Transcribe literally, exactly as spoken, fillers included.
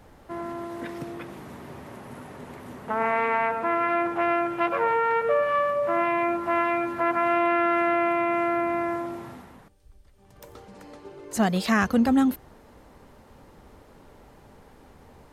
สวัสดีค่ะคุณกำลัง